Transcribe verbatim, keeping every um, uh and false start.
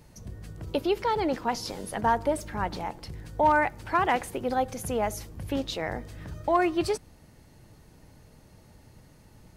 If you've got any questions about this project, or products that you'd like to see us feature, or you just